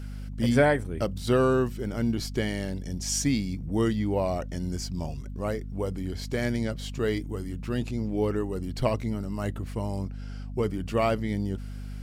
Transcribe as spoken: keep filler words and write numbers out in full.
Be, exactly. Observe and understand and see where you are in this moment, right? Whether you're standing up straight, whether you're drinking water, whether you're talking on a microphone, whether you're driving in your